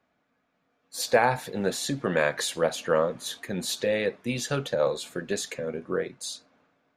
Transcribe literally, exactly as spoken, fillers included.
Staff in the Supermacs restaurants can stay at these hotels for discounted rates.